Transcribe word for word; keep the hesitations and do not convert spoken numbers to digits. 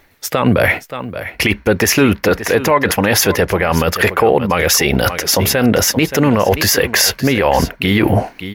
Strandberg. Strandberg. Klippet i slutet är taget från S V T-programmet Rekordmagasinet som sändes nittonhundraåttiosex med Jan Guillou.